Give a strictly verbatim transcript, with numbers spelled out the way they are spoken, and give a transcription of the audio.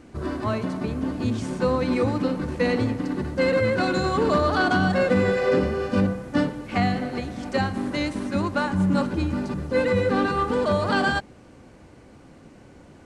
Heute bin ich so jodelverliebt. Herrlich, dass es sowas noch gibt.